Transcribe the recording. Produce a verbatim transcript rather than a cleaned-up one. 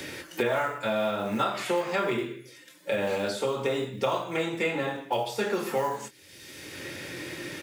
They are uh, not so heavy, uh, so they don't maintain an obstacle for